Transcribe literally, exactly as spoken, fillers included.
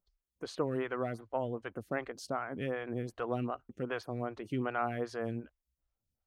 the story, the rise and fall of Victor Frankenstein and his dilemma for this one to humanize and